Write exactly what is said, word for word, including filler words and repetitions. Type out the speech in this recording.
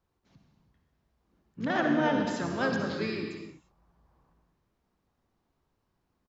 Нормально все, можно жить.